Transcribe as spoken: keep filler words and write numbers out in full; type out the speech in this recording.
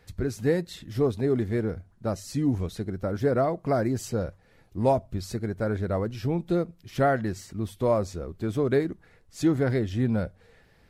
Presidente, Josnei Oliveira da Silva, secretário-geral, Clarissa Lopes, secretária-geral adjunta, Charles Lustosa, o tesoureiro, Silvia Regina